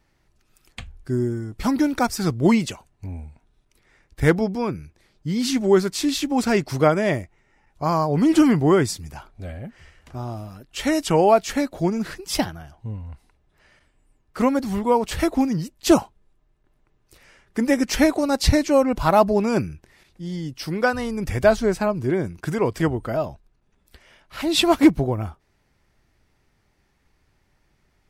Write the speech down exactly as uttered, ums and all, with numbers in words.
그 평균 값에서 모이죠. 음. 대부분 이십오에서 칠십오 사이 구간에 아, 오밀조밀 모여 있습니다. 네. 아, 최저와 최고는 흔치 않아요. 음. 그럼에도 불구하고 최고는 있죠. 근데 그 최고나 최저를 바라보는 이 중간에 있는 대다수의 사람들은 그들을 어떻게 볼까요? 한심하게 보거나